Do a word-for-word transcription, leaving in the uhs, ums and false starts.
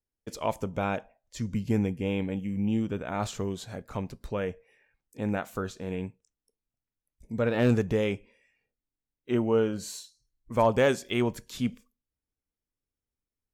it's off the bat to begin the game, and you knew that the Astros had come to play in that first inning. But at the end of the day, it was Valdez able to keep